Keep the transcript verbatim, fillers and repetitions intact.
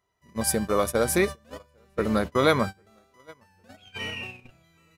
No siempre va a ser así, pero no hay problema.